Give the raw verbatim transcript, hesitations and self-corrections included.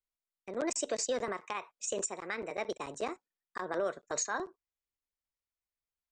En una situació de mercat sense demanda d'habitatge, el valor del sòl